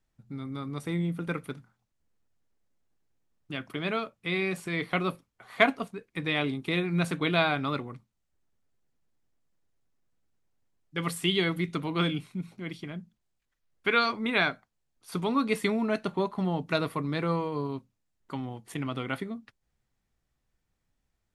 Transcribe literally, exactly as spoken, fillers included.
No, no, no sé mi falta de respeto. Ya, el primero es eh, Heart of, Heart of the, de Alien, que es una secuela a Another World. De por sí yo he visto poco del original. Pero mira, supongo que si uno de estos juegos como plataformero, como cinematográfico,